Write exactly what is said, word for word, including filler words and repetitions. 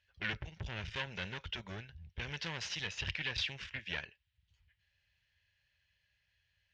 Le pont prend la forme d'un octogone, permettant ainsi la circulation fluviale.